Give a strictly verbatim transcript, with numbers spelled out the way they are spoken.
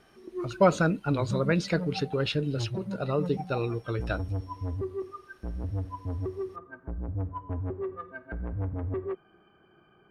Es basen en els elements que constitueixen l'escut heràldic de la localitat.